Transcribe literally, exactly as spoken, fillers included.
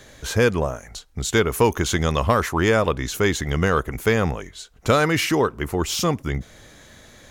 Headlines, instead of focusing on the harsh realities facing American families. Time is short before something